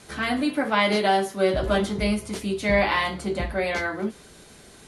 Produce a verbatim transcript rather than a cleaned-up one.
kindly provided us with a bunch of things to feature and to decorate our room.